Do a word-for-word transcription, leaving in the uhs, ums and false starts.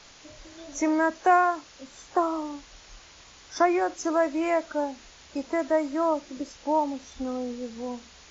Темнота устала, шает человека, и т дает беспомощного его.